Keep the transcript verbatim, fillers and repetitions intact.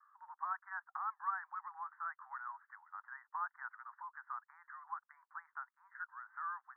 Football Podcast. I'm Brian Weber alongside Cornell Stewart. On today's podcast, we're going to focus on Andrew Luck being placed on injured reserve with